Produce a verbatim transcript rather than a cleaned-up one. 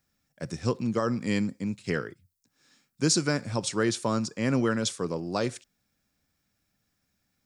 at the Hilton Garden Inn in Cary. This event helps raise funds and awareness for the life